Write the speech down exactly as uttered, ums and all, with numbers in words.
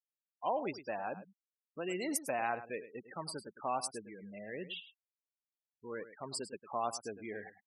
always bad, but it is bad if it, it comes at the cost of your marriage, or it comes at the cost of your